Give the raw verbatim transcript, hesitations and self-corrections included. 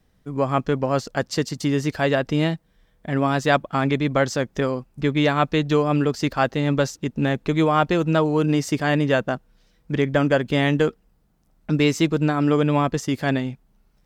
वहाँ पे बहुत अच्छी अच्छी चीज़ें सिखाई जाती हैं एंड वहाँ से आप आगे भी बढ़ सकते हो, क्योंकि यहाँ पे जो हम लोग सिखाते हैं बस इतना, क्योंकि वहाँ पे उतना वो नहीं सिखाया नहीं जाता ब्रेक डाउन करके, एंड बेसिक उतना हम लोगों ने वहाँ पे सीखा नहीं।